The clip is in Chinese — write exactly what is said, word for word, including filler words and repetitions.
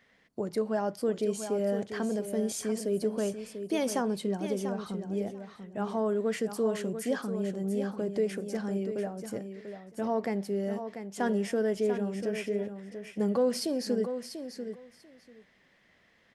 我就会要做这些他们的分析，所以就会变相的去了解这个行业。然后如果是做手机行业的，你也会对手机行业有个了解。然后我感觉像你说的这种，就是能够迅速的。